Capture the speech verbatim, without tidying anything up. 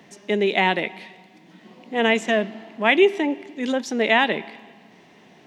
in the attic. And I said, why do you think he lives in the attic?